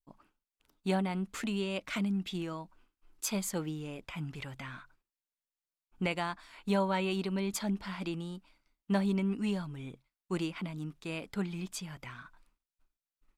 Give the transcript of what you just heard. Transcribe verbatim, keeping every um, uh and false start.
연한 풀 위에 가는 비요 채소 위에 단비로다. 내가 여호와의 이름을 전파하리니 너희는 위엄을 우리 하나님께 돌릴지어다.